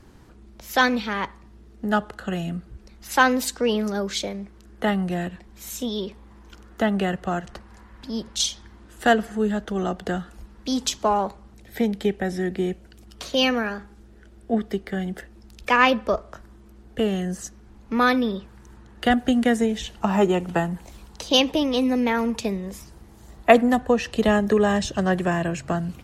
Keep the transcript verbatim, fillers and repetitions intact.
Sun hat. Napkrém. Sunscreen lotion. Tenger. Sea. Tengerpart. Beach. Felfújható labda. Beach ball. Fényképezőgép. Camera. Útikönyv. Guidebook. Pénz. Money. Kempingezés a hegyekben. Camping in the mountains. Egynapos kirándulás a nagyvárosban.